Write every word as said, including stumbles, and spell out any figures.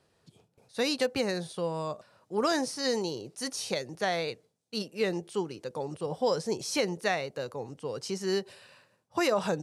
所以就变成说，无论是你之前在立院助理的工作，或者是你现在的工作，其实会有很